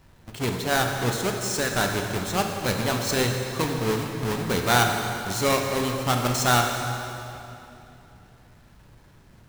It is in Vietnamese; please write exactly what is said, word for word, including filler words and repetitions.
Kiểm tra đột xuất xe tải biển kiểm soát bảy mươi lăm C không bốn bốn bảy ba do ông Phan Văn Sa,